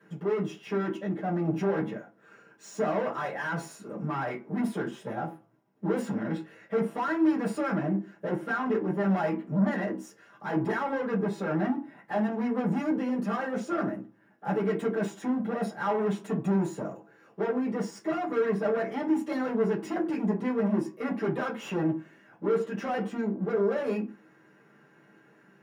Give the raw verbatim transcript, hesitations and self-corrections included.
Bridge Church in Cumming, Georgia. So I asked my research staff, listeners, hey, find me the sermon. They found it within like minutes. I downloaded the sermon, and then we reviewed the entire sermon. I think it took us two plus hours to do so. What we discovered is that what Andy Stanley was attempting to do in his introduction was to try to relate